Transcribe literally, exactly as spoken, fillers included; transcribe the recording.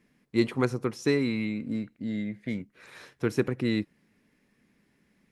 E a gente começa a torcer e, e, e, enfim, torcer para que